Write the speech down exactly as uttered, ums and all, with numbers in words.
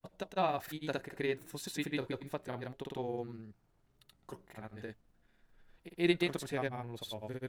patata fritta che credo fosse fritta, infatti era molto croccante. E dentro si aveva, non lo so,